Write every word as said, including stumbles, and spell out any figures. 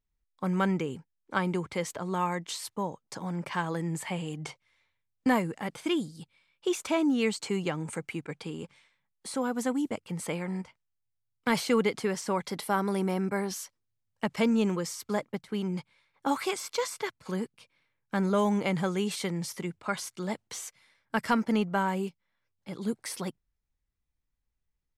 On Monday, I noticed a large spot on Callan's head. Now, at three, he's ten years too young for puberty, so I was a wee bit concerned. I showed it to assorted family members. Opinion was split between, "Oh, it's just a pluke," and long inhalations through pursed lips, accompanied by, "It looks like..."